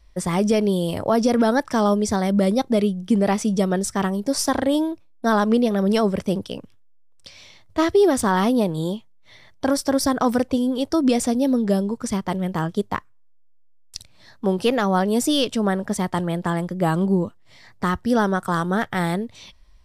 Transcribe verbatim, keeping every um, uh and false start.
saja nih, wajar banget kalau misalnya banyak dari generasi zaman sekarang itu sering ngalamin yang namanya overthinking. Tapi masalahnya nih, terus-terusan overthinking itu biasanya mengganggu kesehatan mental kita. Mungkin awalnya sih cuman kesehatan mental yang keganggu, tapi lama-kelamaan